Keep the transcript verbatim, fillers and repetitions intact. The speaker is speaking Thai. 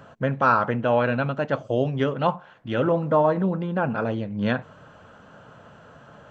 เป็นป่าเป็นดอยแล้วนะมันก็จะโค้งเยอะเนาะเดี๋ยวลงดอยนู่นนี่นั่นอะไรอย่างเงี้ย